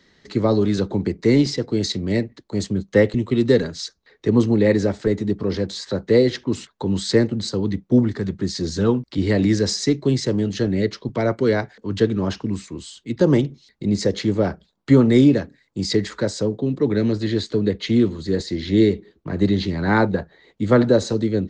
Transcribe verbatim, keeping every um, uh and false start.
que valoriza competência, conhecimento, conhecimento técnico e liderança. Temos mulheres à frente de projetos estratégicos, como o Centro de Saúde Pública de Precisão, que realiza sequenciamento genético para apoiar o diagnóstico do SUS. E também iniciativa pioneira em certificação com programas de gestão de ativos, E S G, madeira engenheirada e validação de inventário